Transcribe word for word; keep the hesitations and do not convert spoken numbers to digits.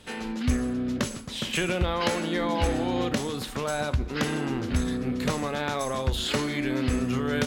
Should've known your wood was flat, mm, coming out all sweet and drip.